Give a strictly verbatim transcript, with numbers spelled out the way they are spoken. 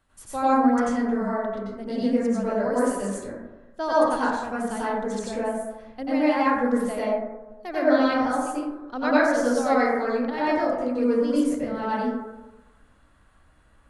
far more tender-hearted than either his brother or sister, felt touched by the sight of her distress, and ran after her to say, "Never mind, Elsie, I'm ever so sorry for you, and I don't think you were the least bit naughty."